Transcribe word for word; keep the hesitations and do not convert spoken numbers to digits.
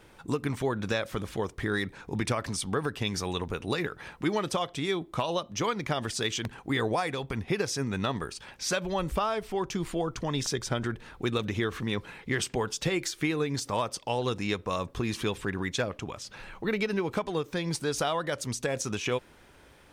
Looking forward to that for the fourth period. We'll be talking some River Kings a little bit later. We want to talk to you. Call up, join the conversation. We are wide open. Hit us in the numbers. seven one five, four two four, two six zero zero. We'd love to hear from you. Your sports takes, feelings, thoughts, all of the above. Please feel free to reach out to us. We're going to get into a couple of things this hour. Got some stats of the show.